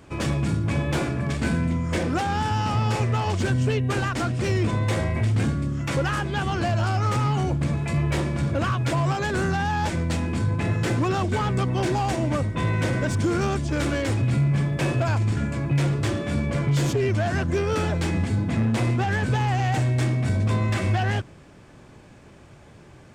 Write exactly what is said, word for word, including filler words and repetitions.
Lord knows she treat me like a king, but I never let her alone. And I've fallen in love with a wonderful woman that's good to me. Uh, she very good, very bad.